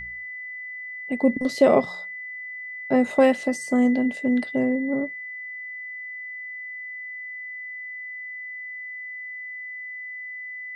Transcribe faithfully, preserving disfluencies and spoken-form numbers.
Ja gut, muss ja auch äh, feuerfest sein dann für den Grill, ne?